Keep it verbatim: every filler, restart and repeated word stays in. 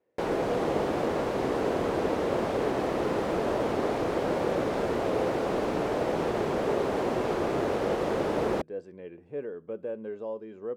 Designated hitter, but then there's all these rip